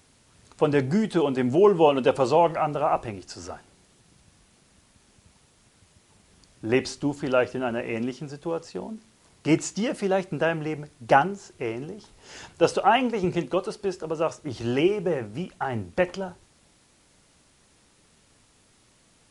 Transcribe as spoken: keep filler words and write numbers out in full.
von der Güte und dem Wohlwollen und der Versorgung anderer abhängig zu sein. Lebst du vielleicht in einer ähnlichen Situation? Geht es dir vielleicht in deinem Leben ganz ähnlich? Dass du eigentlich ein Kind Gottes bist, aber sagst, ich lebe wie ein Bettler?